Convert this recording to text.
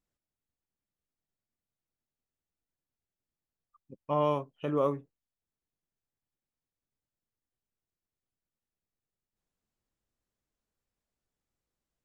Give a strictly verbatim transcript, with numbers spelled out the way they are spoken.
اه حلو قوي.